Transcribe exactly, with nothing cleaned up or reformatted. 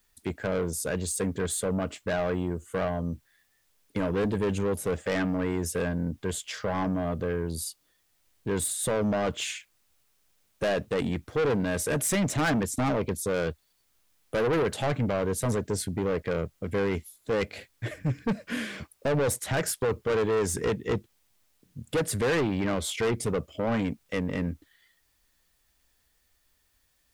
because I just think there's so much value from, you know, the individual to the families, and there's trauma, there's there's so much that that you put in this. At the same time, it's not like it's a, by the way we're talking about it, it sounds like this would be like a, a very thick almost textbook, but it is it it gets very, you know, straight to the point, and and